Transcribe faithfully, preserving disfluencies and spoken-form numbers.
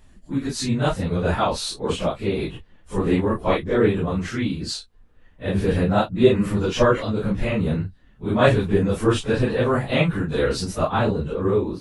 We could see nothing of the house or stockade, for they were quite buried among trees, and if it had not been for the chart on the companion, we might have been the first that had ever anchored there since the island arose.